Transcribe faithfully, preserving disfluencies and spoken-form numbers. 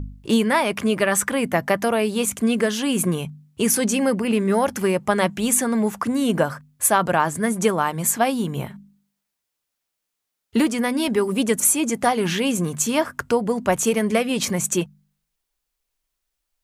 И иная книга раскрыта, которая есть книга жизни, и судимы были мертвые по написанному в книгах, сообразно с делами своими. Люди на небе увидят все детали жизни тех, кто был потерян для вечности,